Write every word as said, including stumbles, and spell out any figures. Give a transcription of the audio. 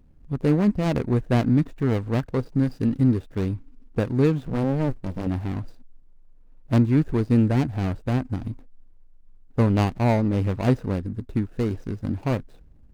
But they went at it with that mixture of recklessness and industry that lives when youth is in a house, and youth was in that house that night, though not all may have isolated the two faces and hearts